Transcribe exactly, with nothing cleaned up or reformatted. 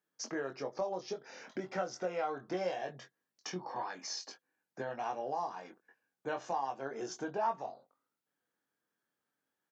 spiritual fellowship because they are dead to Christ. They're not alive. Their father is the devil.